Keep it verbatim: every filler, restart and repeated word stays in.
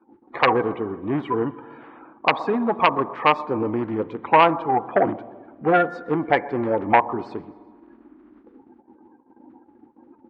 co-editor of Newsroom, I've seen the public trust in the media decline to a point where it's impacting our democracy.